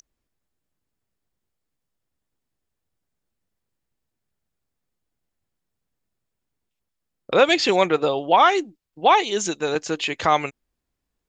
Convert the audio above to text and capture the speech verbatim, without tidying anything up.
That makes me wonder though, why why is it that it's such a common